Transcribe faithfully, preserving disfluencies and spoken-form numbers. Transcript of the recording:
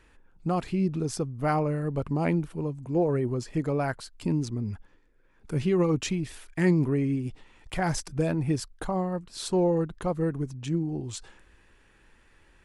Not heedless of valor, but mindful of glory, was Higelac's kinsman. The hero chief, angry, cast then his carved sword covered with jewels,